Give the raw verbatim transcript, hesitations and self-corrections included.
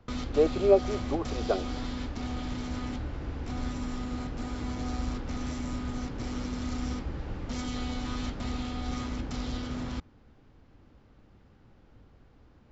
Chechnya کی دوسری جنگ.